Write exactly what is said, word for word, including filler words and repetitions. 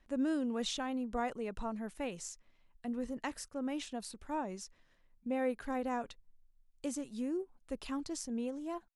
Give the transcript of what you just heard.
The moon was shining brightly upon her face, and with an exclamation of surprise, Mary cried out, "Is it you, the Countess Amelia?"